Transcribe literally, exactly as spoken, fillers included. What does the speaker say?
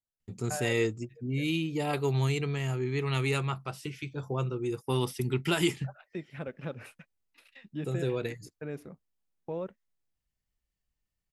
Ah, Entonces decidí ya como irme a vivir una vida más pacífica jugando videojuegos single player. sí, claro, claro. Y ese, Entonces por eso. en eso. Por,